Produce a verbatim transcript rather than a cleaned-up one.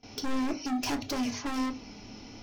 gear and kept a high